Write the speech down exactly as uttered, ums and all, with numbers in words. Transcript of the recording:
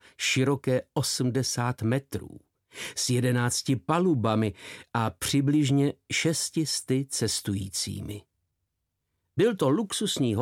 široké osmdesát metrů, s jedenácti palubami a přibližně šestisty cestujícími. Byl to luxusní